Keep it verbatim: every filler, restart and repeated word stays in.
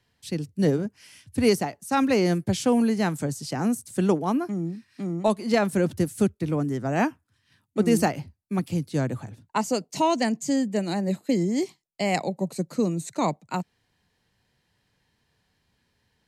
skilt nu. För det är så här, Samla är en personlig jämförelsetjänst för lån. Mm, mm. Och jämför upp till fyrtio långivare. Och mm. det är så här, man kan inte göra det själv. Alltså ta den tiden och energi eh, och också kunskap att